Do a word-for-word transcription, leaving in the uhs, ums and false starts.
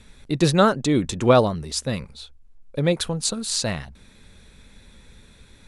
It does not do to dwell on these things. It makes one so sad.